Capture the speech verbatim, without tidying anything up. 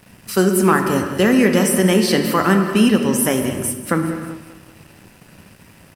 Foods Market, they're your destination for unbeatable savings. From